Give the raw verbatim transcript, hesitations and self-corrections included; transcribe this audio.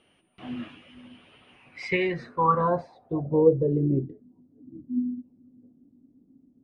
Says for us to go the limit.